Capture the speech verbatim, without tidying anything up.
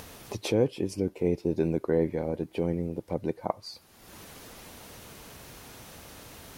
The church is located in the graveyard adjoining the public house.